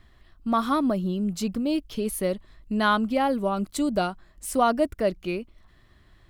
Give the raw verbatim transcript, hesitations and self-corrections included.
ਮਹਾਮਹਿਮ ਜਿਗਮੇ ਖੇਸਰ ਨਾਮਗਯਾਲ ਵਾਂਗਚੁਕ ਦਾ ਸਵਾਗਤ ਕਰਕੇ